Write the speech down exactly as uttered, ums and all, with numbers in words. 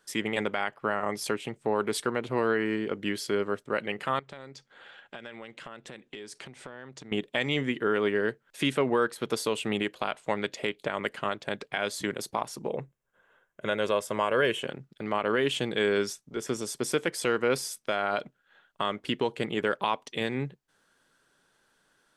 receiving in the background, searching for discriminatory, abusive, or threatening content. And then when content is confirmed to meet any of the earlier, FIFA works with the social media platform to take down the content as soon as possible. And then there's also moderation. And moderation is, this is a specific service that um, people can either opt in